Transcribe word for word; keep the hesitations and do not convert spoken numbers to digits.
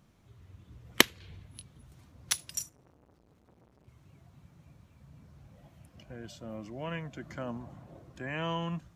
Okay, so I was wanting to come down